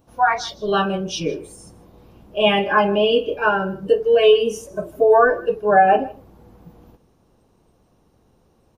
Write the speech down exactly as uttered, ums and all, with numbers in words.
fresh lemon juice. And I made um, the glaze for the bread.